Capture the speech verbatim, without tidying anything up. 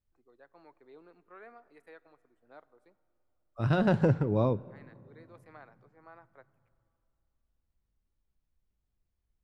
Digo, ya como que veía un, un problema y ya sabía cómo solucionarlo, ¿sí? Ajá, wow. Imagínate, duré dos semanas, dos semanas prácticamente.